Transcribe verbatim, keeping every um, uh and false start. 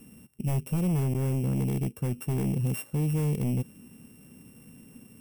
The Academy Award-nominated cartoon has Jose and